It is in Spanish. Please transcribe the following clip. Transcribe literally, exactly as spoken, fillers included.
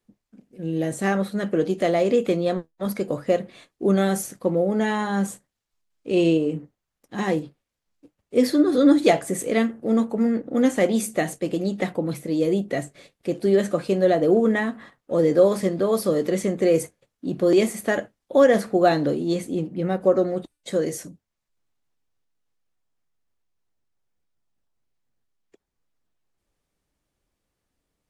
lanzábamos una pelotita al aire y teníamos que coger unas, como unas, eh, ay, es unos, unos jackses, eran unos como un- unas aristas pequeñitas como estrelladitas, que tú ibas cogiendo la de una, o de dos en dos, o de tres en tres, y podías estar horas jugando, y, es, y yo me acuerdo mucho de eso.